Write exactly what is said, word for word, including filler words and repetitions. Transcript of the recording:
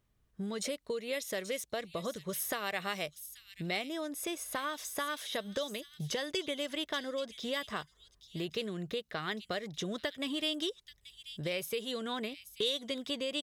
मुझे courier service पर बहुत गुस्सा आ रहा है। मैंने उनसे साफ साफ शब्दों में जल्दी डिलीवरी का अनुरोध किया था, लेकिन उनके कान पर जूं तक नहीं रेंगी। वैसे ही उन्होंने एक दिन की देरी